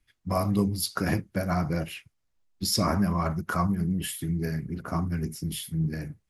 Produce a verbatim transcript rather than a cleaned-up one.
Bando Mızıka hep beraber bir sahne vardı kamyonun üstünde, bir kamyonetin üstünde.